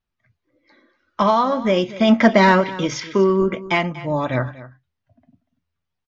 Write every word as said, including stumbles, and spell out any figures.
All they think about is food and water.